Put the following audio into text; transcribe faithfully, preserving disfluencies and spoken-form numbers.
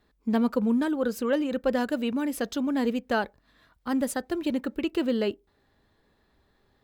நமக்கு முன்னால் ஒரு சுழல் இருப்பதாக விமானி சற்றுமுன் அறிவித்தார். அந்த சத்தம் எனக்கு பிடிக்கவில்லை.